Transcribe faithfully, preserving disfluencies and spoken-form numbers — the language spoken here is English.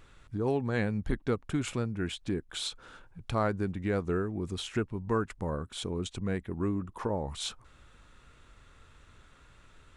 The old man picked up two slender sticks and tied them together with a strip of birch bark so as to make a rude cross.